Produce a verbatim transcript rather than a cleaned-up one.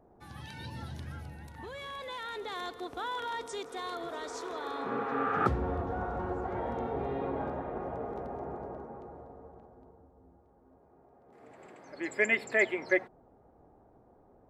Have you finished taking pictures?